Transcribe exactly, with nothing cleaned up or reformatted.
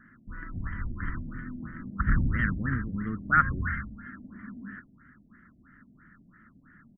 Man, one is a little choppy.